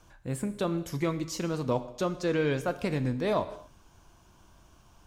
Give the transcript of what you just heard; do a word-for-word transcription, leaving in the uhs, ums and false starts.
네, 승점 두 경기 치르면서 넉 점째를 쌓게 됐는데요.